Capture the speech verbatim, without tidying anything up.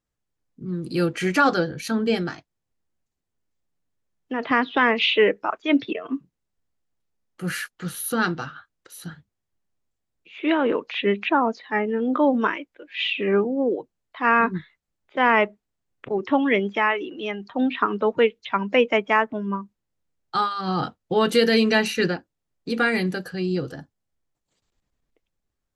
嗯，有执照的商店买。那它算是保健品？不是，不算吧，不算。需要有执照才能够买的食物，它嗯，在普通人家里面通常都会常备在家中吗？啊、我觉得应该是的，一般人都可以有的。